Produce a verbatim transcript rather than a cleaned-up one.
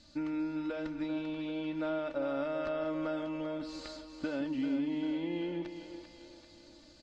الذين آمنوا استجيبوا